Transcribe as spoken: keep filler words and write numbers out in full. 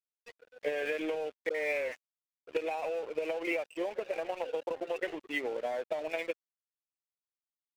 eh, de lo que de la de la obligación que tenemos nosotros como ejecutivo, ¿verdad? Esta es una investigación